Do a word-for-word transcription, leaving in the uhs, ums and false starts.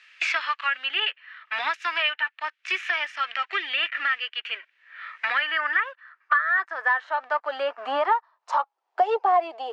सहकर्मीले मसँग एउटा पच्चीस सय शब्दको लेख मागेकी थिइन्। मैले उनलाई पाँच हजार शब्दको लेख दिएर छक्कै पारिदिएँ।